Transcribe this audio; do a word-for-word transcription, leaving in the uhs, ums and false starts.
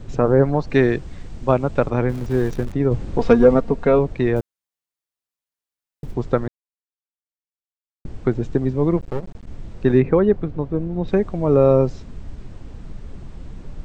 sabemos que van a tardar en ese sentido. O sea, ya me ha tocado que justamente pues de este mismo grupo, que le dije, oye, pues nos vemos, no sé, como a las